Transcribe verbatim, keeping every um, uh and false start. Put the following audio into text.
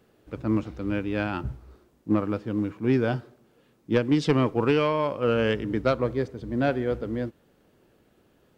Empezamos a tener ya una relación muy fluida y a mí se me ocurrió eh, invitarlo aquí a este seminario también.